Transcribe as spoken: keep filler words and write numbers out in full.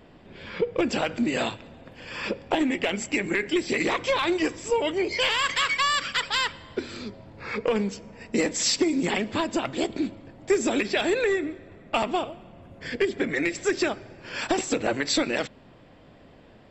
und hat mir eine ganz gemütliche Jacke angezogen. Und jetzt stehen hier ein paar Tabletten. Die soll ich einnehmen. Aber ich bin mir nicht sicher. Hast du damit schon erfahren?